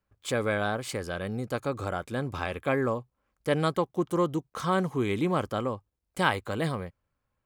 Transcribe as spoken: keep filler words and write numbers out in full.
रातच्या वेळार शेजाऱ्यांनी ताका घरांतल्यान भायर काडलो तेन्ना तो कुत्रो दुख्खान हुयेली मारतालो तें आयकलें हांवें.